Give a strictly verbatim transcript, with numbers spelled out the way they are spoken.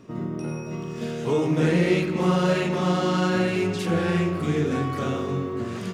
Oh, make my mind tranquil and calm,